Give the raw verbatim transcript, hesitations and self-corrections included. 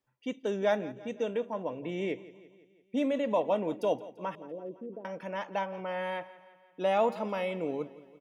พี่เตือนพี่เตือนด้วยความหวังดีพี่ไม่ได้บอกว่าหนูจบมหาลัยที่ดังคณะดังมาแล้วทำไมหนู